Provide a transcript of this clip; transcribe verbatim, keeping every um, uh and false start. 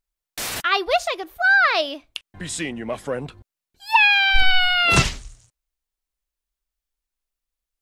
I wish I could fly! Be seeing you, my friend.